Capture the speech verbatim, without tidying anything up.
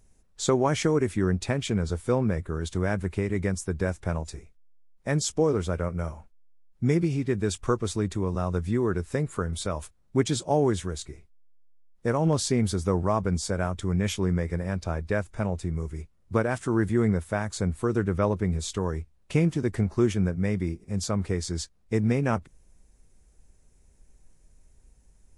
So why show it if your intention as a filmmaker is to advocate against the death penalty? And spoilers, I don't know. Maybe he did this purposely to allow the viewer to think for himself, which is always risky. It almost seems as though Robbins set out to initially make an anti-death penalty movie, but after reviewing the facts and further developing his story, came to the conclusion that maybe, in some cases, it may not be.